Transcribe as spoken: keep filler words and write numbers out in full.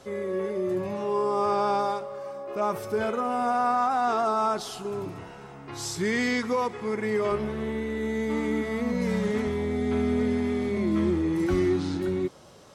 Τα φτερά σου σιγοπριονίζει.